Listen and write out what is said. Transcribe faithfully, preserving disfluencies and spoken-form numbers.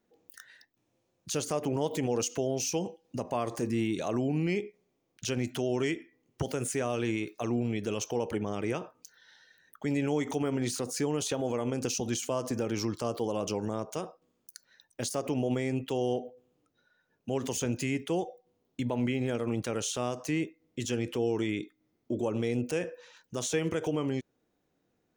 C'è stato un ottimo responso da parte di alunni, genitori, potenziali alunni della scuola primaria, quindi noi come amministrazione siamo veramente soddisfatti del risultato della giornata. È stato un momento molto sentito, i bambini erano interessati, i genitori ugualmente. Da sempre come amministrazione